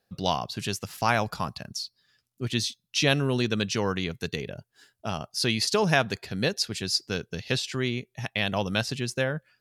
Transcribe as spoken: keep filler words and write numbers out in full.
blobs, which is the file contents, which is generally the majority of the data. Uh, so you still have the commits, which is the, the history and all the messages there,